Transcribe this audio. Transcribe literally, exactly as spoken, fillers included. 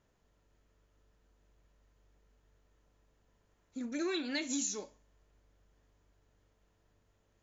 Люблю и ненавижу.